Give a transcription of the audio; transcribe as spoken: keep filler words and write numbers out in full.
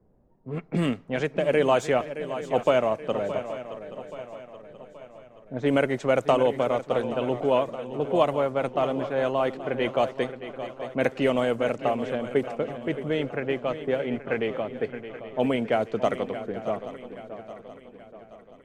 Ja sitten erilaisia operaattoreita. Esimerkiksi vertailuoperaattorit, niiden lukuarvojen vertailemiseen ja like-predikaatti, merkkijonojen vertaamiseen, between-predikaatti ja in-predikaatti omiin käyttötarkoituksiin.